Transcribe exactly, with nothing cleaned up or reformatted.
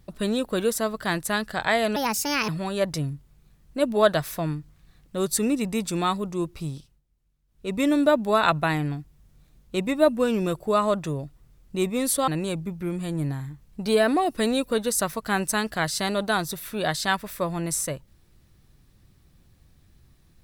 Opanyin Kwadwo Safo Kantanka ayɛ no yɛahyɛn a ɛho yɛ den. Ne bo da fam, na otumi didi dwuma ahodoɔ pii. Ebinom bɛboa aban no, ebi bɛboa nnwumakuo ahodoɔ, na ebi nso na ne abibirim ha nyinaa. Deɛ ɛma Opanyin Kwadwo Safo Kantanka ahyɛn no da nso firi ahyɛn foforɔ ho ne sɛ,